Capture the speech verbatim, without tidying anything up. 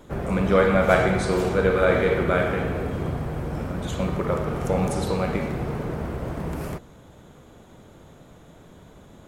I'm enjoying my batting, so wherever I get to bat, I just want to put up the performances for my team.